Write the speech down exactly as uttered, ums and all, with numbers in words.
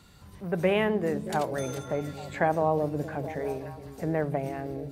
The band is outrageous. They travel all over the country in their van.